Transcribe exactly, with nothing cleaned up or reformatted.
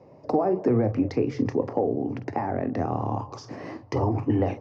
Quite the reputation to uphold, Paradox. Don't let